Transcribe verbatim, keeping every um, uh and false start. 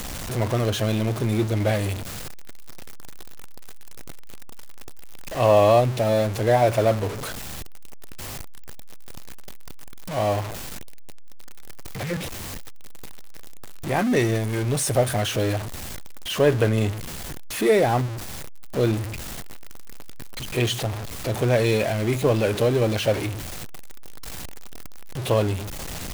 المكرونه بشاميل اللي ممكن نجيب جنبها ايه؟ اه انت انت جاي على تلبك. اه يا عم، نص فرخه مع شويه شويه بانيه. في ايه يا عم؟ قول لي. قشطه. تاكلها ايه، امريكي ولا ايطالي ولا شرقي؟ ايطالي.